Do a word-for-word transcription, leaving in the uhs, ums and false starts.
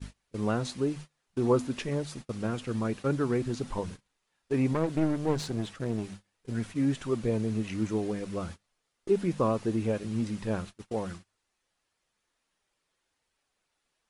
And lastly, there was the chance that the master might underrate his opponent, that he might be remiss in his training and refuse to abandon his usual way of life, if he thought that he had an easy task before him.